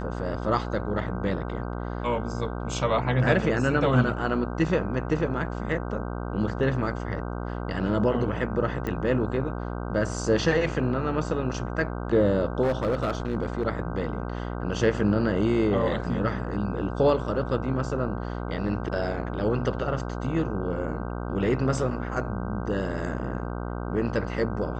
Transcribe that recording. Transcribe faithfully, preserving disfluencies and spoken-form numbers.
في راحتك وراحه بالك يعني. اه بالظبط، مش هبقى حاجه عارف تانية، يعني انا انا انا متفق متفق معاك في حته ومختلف معاك في حته. يعني انا برضو بحب راحه البال وكده، بس شايف ان انا مثلا مش محتاج قوه خارقه عشان يبقى في راحه بال. يعني انا شايف ان انا ايه يعني راح القوه الخارقه دي مثلا، يعني انت لو انت بتعرف تطير و... ولقيت مثلا حد وانت بتحبه او